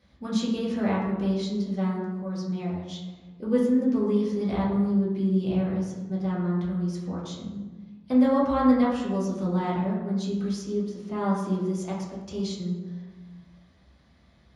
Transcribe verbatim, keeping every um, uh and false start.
When she gave her approbation to Valancourt's marriage, it was in the belief that Emily would be the heiress of Madame Montoni's fortune; and though upon the nuptials of the latter, when she perceived the fallacy of this expectation,